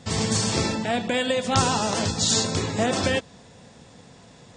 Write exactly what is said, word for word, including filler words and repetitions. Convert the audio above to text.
E belle facce, e belle